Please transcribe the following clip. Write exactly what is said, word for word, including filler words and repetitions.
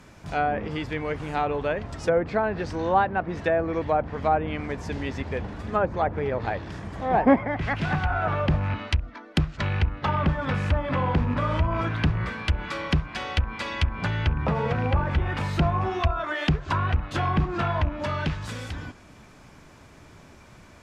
Uh, he's been working hard all day, so we're trying to just lighten up his day a little by providing him with some music that most likely he'll hate. All right.